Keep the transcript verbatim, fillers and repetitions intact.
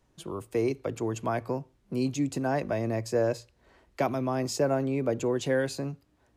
were Faith by George Michael, Need You Tonight by N X S, Got My Mind Set on You by George Harrison,